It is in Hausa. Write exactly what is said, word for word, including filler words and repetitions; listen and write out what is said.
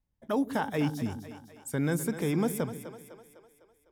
ɗauka aiki, sannan suka yi masa